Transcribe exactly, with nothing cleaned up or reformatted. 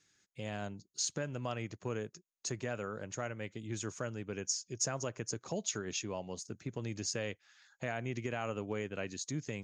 and spend the money to put it together and try to make it user friendly. But it's it sounds like it's a culture issue almost, that people need to say, hey, I need to get out of the way that I just do things